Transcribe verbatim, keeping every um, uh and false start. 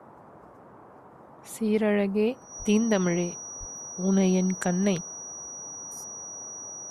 சீரழகே, தீந்தமிழே! உனையென் கண்ணை